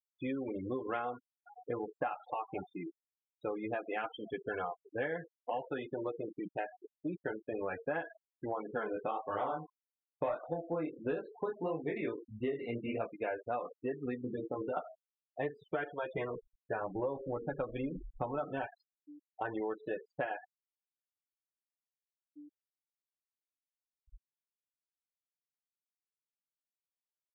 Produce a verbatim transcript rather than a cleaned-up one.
do when you move around, it will stop talking to you. So you have the option to turn off there. Also, you can look into text-to-speech or anything like that if you want to turn this off or on. But hopefully this quick little video did indeed help you guys out. Did leave a big thumbs up. And subscribe to my channel down below for more tech up videos coming up next on Your Six Tech.